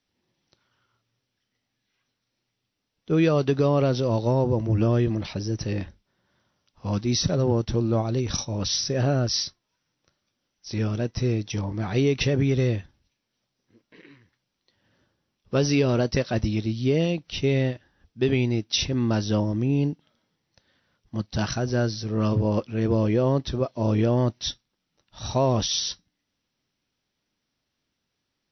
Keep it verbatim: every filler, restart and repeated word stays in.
دو یادگار از آقا و مولایمون حضرت هادی صلوات الله علیه خاصه هست. زیارت جامعه کبیره و زیارت قدیریه که ببینید چه مضامین متخذ از روایات و آیات خاص.